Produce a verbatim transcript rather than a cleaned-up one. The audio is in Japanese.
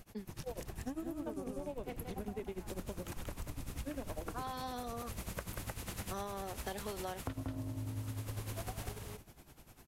うん、そう自分で冷凍保存そういうのが多い。あーあー、なるほどなるほど。